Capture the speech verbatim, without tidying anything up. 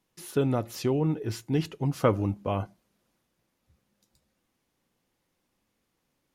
Diese Nation ist nicht unverwundbar.